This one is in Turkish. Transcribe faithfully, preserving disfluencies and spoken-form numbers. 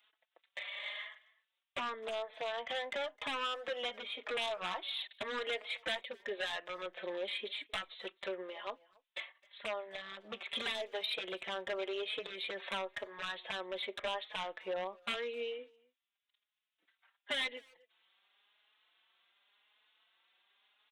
Ondan sonra kanka tavanda led ışıklar var. Ama o led ışıklar çok güzel donatılmış. Hiç absürt durmuyor. Sonra bitkiler döşeli kanka, böyle yeşil yeşil salkımlar, sarmaşıklar sarkıyor. Ay. Hadi.